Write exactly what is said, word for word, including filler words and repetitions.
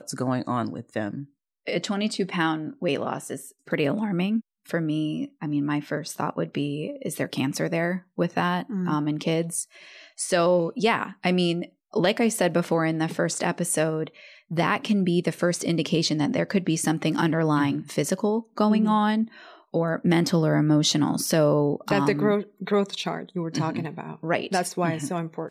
what's going on with them. A twenty-two pound weight loss is pretty alarming. For me, I mean, my first thought would be, is there cancer there with that mm. um, in kids? So yeah, I mean, like I said before in the first episode, that can be the first indication that there could be something underlying physical going mm-hmm. on or mental or emotional. So that um, the growth growth chart you were talking mm-hmm. about. Right. That's why mm-hmm. it's so important.